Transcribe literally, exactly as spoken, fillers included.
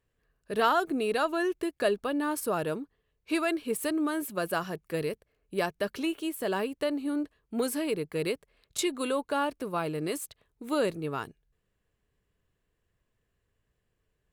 راگ نیراول تہٕ کلپناسوارم ہِوین حِصن منز وضاحت كرِتھ یا تخلیقی صلٲحیتن ہُند مُظٲہرٕ كرِتھ چھِ گلوکار تہٕ وائلنسٹ وٲرۍ نِوان۔